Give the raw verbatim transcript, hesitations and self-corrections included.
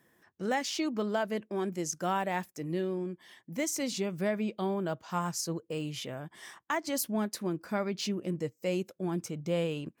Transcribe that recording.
Bless you, beloved, on this God afternoon. This is your very own Apostle Asia. I just want to encourage you in the faith on today